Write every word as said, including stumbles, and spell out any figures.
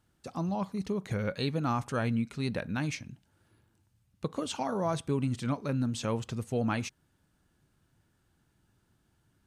are unlikely to occur even after a nuclear detonation. Because high-rise buildings do not lend themselves to the formation